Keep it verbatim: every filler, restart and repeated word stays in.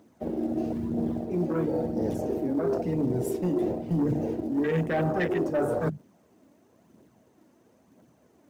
Embroidery, yes. If you're not keen, you see, you, you can take it as a